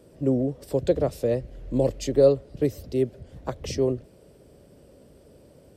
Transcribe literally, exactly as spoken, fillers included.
nhw, ffotograffau, Mhortiwgal, Rhithdyb, acsiwn.